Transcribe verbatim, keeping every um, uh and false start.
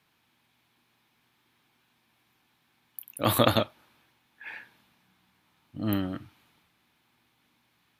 あははうん。